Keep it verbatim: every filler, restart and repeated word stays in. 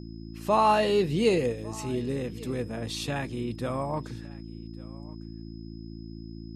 Five years he lived with a shaggy dog.